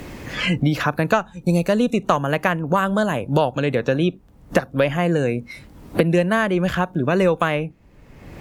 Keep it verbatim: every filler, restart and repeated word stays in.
ดีครับกันก็ยังไงก็รีบติดต่อมาแล้วกันว่างเมื่อไหร่บอกมาเลยเดี๋ยวจะรีบจัดไว้ให้เลยเป็นเดือนหน้าดีไหมครับหรือว่าเร็วไป